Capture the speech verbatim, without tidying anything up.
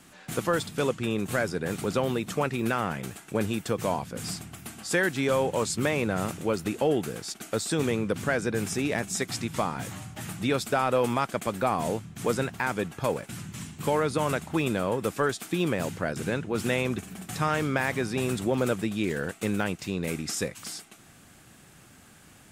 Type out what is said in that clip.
The first Philippine president was only twenty-nine when he took office. Sergio Osmeña was the oldest, assuming the presidency at sixty-five. Diosdado Macapagal was an avid poet. Corazon Aquino, the first female president, was named Time magazine's Woman of the Year in nineteen eighty-six.